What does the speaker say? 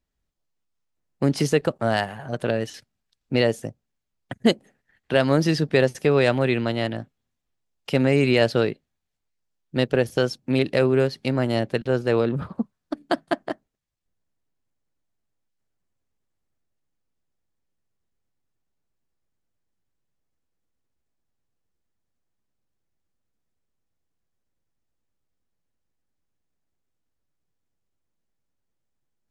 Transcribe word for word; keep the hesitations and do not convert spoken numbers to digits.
Un chiste co- Ah, otra vez. Mira este. Ramón, si supieras que voy a morir mañana, ¿qué me dirías hoy? ¿Me prestas mil euros y mañana te los devuelvo?